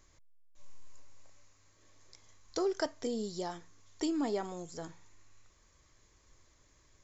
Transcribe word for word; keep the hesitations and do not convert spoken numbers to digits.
только ты и я ты моя муза